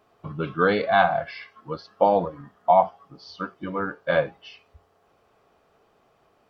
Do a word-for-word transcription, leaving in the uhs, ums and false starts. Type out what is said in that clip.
of the grey ash was falling off the circular edge.